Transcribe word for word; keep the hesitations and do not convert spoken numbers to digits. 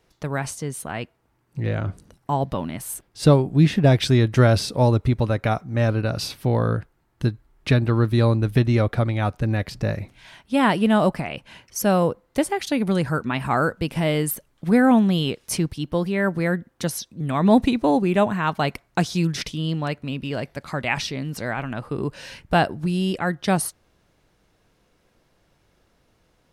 The rest is like, yeah, all bonus. So we should actually address all the people that got mad at us for the gender reveal and the video coming out the next day. Yeah, you know, okay. So this actually really hurt my heart because we're only two people here. We're just normal people. We don't have like a huge team like maybe like the Kardashians or I don't know who, but we are just